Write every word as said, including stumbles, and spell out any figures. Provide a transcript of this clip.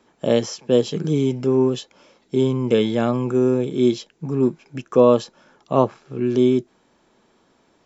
especially those in the younger age groups because of